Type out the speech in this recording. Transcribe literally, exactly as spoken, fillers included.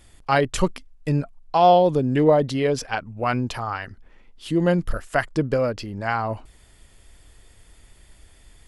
I took in all the new ideas at one time. Human perfectibility now.